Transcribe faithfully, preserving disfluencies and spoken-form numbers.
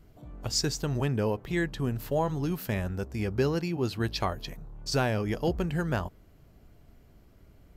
A system window appeared to inform Lu Fan that the ability was recharging. Xiaoya opened her mouth.